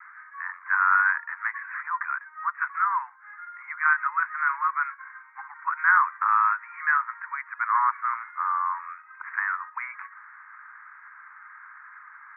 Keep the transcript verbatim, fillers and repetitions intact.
It, uh, it makes us feel good. Lets us know that you guys are listening and loving what we're putting out. Uh, the emails and tweets have been awesome. Um, fan of the week.